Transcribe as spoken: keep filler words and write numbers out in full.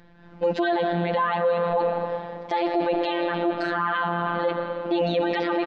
มึงช่วยอะไรกูไม่ได้เว้ยใจกูไปแกล้งมันลูกค้าเลยอย่างงี้มันก็ทำให้